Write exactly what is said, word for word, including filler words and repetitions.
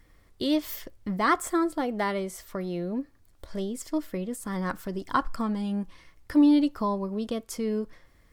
If that sounds like that is for you, please feel free to sign up for the upcoming community call where we get to